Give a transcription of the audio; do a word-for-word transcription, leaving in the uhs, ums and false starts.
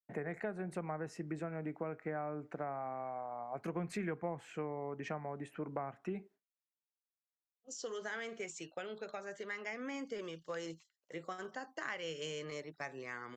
Nel caso insomma avessi bisogno di qualche altra altro consiglio posso, diciamo, disturbarti? Assolutamente sì, qualunque cosa ti venga in mente mi puoi ricontattare e ne riparliamo.